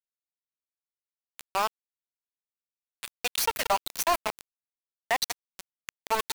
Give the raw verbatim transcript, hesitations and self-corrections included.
Et tu sais que dans tout ça,